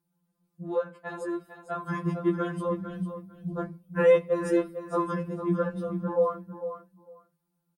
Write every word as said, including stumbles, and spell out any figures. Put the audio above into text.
Work as if everything depends on you, but pray as if everything depends on God.